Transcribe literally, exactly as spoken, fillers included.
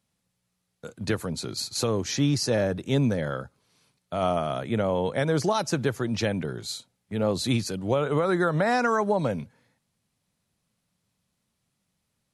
differences. So she said in there, uh, you know, and there's lots of different genders. You know, so he said, whether you're a man or a woman.